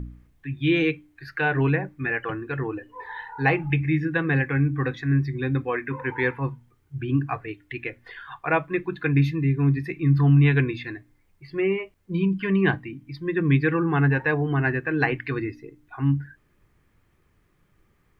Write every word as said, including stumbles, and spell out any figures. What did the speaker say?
तो ये एक किसका रोल है, मेलाटोनिन का रोल है। Light decreases the melatonin production and signal in the body to prepare for being awake, ठीक है। और आपने कुछ कंडीशन देखे होंगे जैसे इंसोम्निया कंडीशन है, इसमें नींद क्यों नहीं आती, इसमें जो मेजर रोल माना जाता है वो माना जाता है लाइट की वजह से। हम